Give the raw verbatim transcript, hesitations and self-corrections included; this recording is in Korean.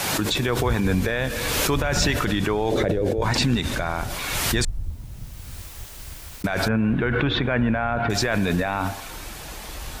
치려고 했는데 또다시 그리로 가려고 하십니까? 예수 낮은 열두 시간이나 되지 않느냐?